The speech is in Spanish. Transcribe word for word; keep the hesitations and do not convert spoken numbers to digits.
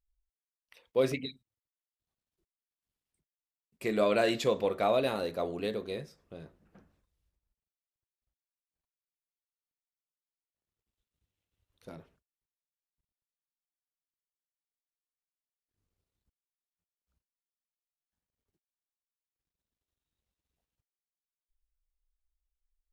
¿Puedo decir que, que lo habrá dicho por cábala de cabulero que es? Eh. Claro.